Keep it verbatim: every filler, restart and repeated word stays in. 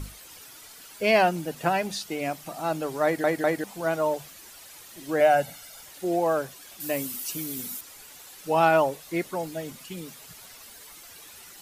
and the timestamp on the writer, writer rental read four nineteen, while April nineteenth